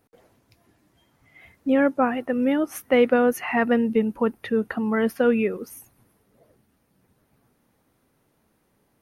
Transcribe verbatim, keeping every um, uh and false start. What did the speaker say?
Nearby, the mill's stables haven't been put to commercial use.